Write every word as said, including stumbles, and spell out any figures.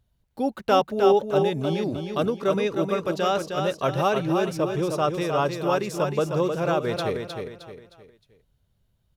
Cook ટાપુઓ અને નિયુ અનુક્રમે ઓગણપચાસ અને અઢાર યુએન સભ્યો સાથે રાજદ્વારી સંબંધો ધરાવે છે.